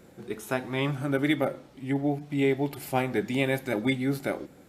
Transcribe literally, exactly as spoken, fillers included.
the exact name on the video, but you will be able to find the D N S that we use that